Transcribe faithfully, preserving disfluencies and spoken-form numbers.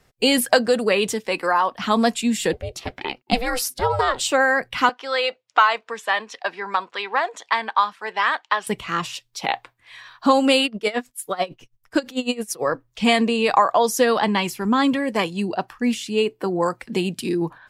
is a good way to figure out how much you should be tipping. If you're still not sure, calculate five percent of your monthly rent and offer that as a cash tip. Homemade gifts like cookies or candy are also a nice reminder that you appreciate the work they do